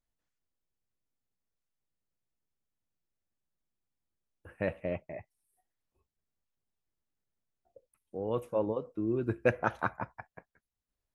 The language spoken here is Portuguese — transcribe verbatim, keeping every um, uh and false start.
Pô, tu falou tudo.